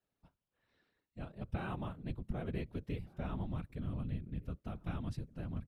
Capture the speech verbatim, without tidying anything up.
Ja, ja pääoma, niin kuin private equity pääomamarkkinoilla, niin, niin tota, pääomasijoittajamarkkinoilla